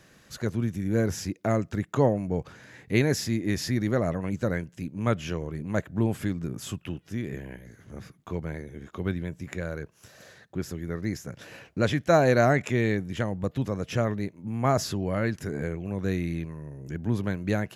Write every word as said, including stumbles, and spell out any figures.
scaturiti diversi altri combo e in essi eh, si rivelarono i talenti maggiori. Mike Bloomfield su tutti, eh, come, come dimenticare questo chitarrista. La città era anche, diciamo, battuta da Charlie Musselwhite, eh, uno dei, dei bluesman bianchi